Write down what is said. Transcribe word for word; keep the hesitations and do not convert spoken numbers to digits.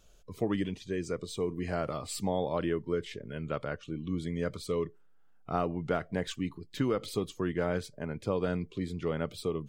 Before we get into today's episode, we had a small audio glitch and ended up actually losing the episode. Uh, we'll be back next week with two episodes for you guys. And until then, please enjoy an episode of